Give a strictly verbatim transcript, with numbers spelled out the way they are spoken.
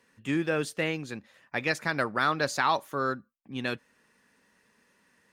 do those things and I guess kind of round us out for, you know,